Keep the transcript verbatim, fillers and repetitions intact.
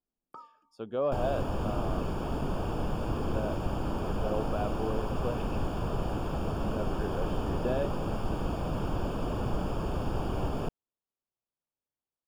So go ahead. Um, get that, get that old bad boy in play. Have a great rest of your day.